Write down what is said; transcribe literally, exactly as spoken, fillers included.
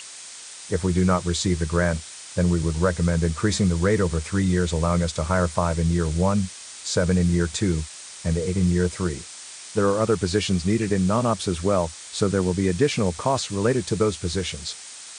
If we do not receive the grant, then we would recommend increasing the rate over three years, allowing us to hire five in year one, seven in year two, and eight in year three. There are other positions needed in non-ops as well, so there will be additional costs related to those positions.